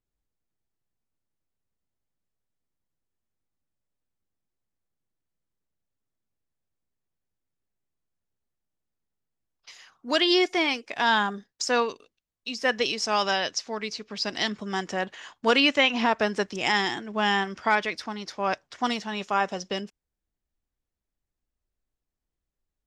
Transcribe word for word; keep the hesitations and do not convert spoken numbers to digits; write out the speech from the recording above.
What do you think? Um, so you said that you saw that it's forty-two percent implemented. What do you think happens at the end when Project twenty twenty-five has been